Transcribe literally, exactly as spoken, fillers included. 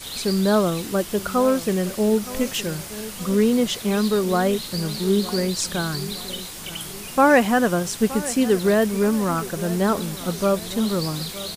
are mellow, like the colors in an old picture, greenish amber light and a blue-gray sky. Far ahead of us, we could see the red rim rock of a mountain above timberline.